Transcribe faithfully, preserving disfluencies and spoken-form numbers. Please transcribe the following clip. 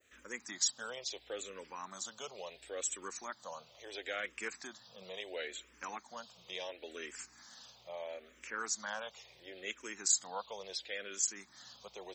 I think the experience of President Obama is a good one for us to reflect on. Here's a guy gifted in many ways, eloquent beyond belief, um, charismatic, uniquely historical in his candidacy, but there was